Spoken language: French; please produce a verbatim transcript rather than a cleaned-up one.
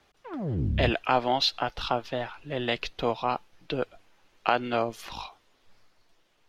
Elle avance à travers l'électorat de Hanovre.